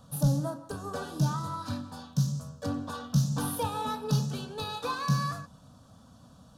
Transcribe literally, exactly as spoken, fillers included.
Solo tuya.